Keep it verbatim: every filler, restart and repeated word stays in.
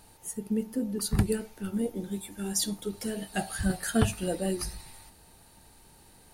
Cette méthode de sauvegarde permet une récupération totale après un crash de la base.